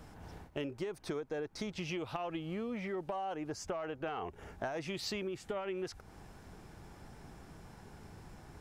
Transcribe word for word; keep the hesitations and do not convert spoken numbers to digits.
and give to it, that it teaches you how to use your body to start it down. As you see me starting this